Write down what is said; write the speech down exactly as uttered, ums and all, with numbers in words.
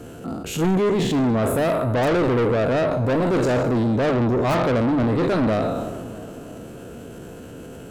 ಶೃಂಗೇರಿ ಶ್ರೀನಿವಾಸ ಬಾಳೆ ಬೆಳೆಗಾರ ದನದ ಜಾತ್ರೆಯಿಂದ ಒಂದು ಆಕಳನ್ನು ಮನೆಗೆ ತಂದ.